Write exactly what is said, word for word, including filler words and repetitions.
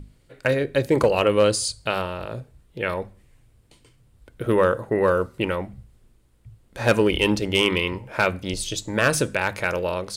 I, I think a lot of us, uh, you know, who are, who are, you know, heavily into gaming have these just massive back catalogs